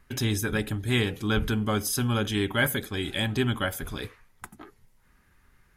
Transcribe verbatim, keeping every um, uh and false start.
communities that they compared lived in both similar geographically and demographically.